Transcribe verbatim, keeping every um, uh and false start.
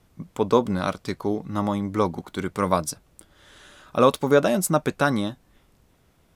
podobny artykuł na moim blogu, który prowadzę. Ale odpowiadając na pytanie,